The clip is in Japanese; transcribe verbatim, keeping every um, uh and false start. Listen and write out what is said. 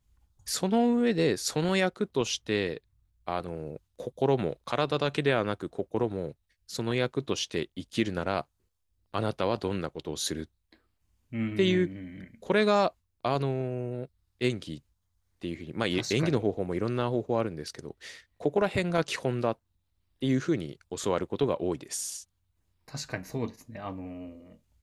その上で、その役として、あの、心も、体だけではなく心も、その役として生きるなら、あなたはどんなことをするっていう、これが、あのー、演技っていうふうに、まあ演技の方法もいろんな方法あるんですけど、ここら辺が基本だっていうふうに教わることが多いです。確かにそうですね。あのー、